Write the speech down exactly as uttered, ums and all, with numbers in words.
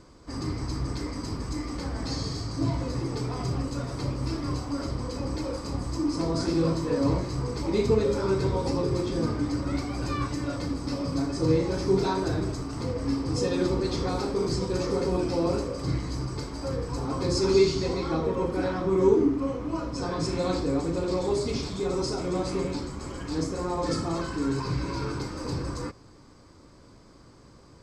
Sama sa iyo, Theo. Hindi ko rin naman ng mga mag-coach yun. So, yun yung szkólanen. Hiszen előbb egy csinálhatunk szinte a skólatól. Tehát összülővési technikát podobka nahoru. Sama si dáte, aby to nebylo moc těžký, ale zase aby vás to nestrhávalo zpátky.